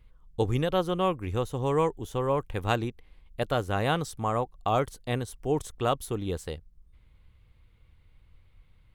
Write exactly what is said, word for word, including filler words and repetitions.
অভিনেতাজনৰ গৃহ চহৰৰ থেভালিত এটা জায়ান স্মাৰক আৰ্টছ এণ্ড স্পৰ্টছ ক্লাব চলি আছে।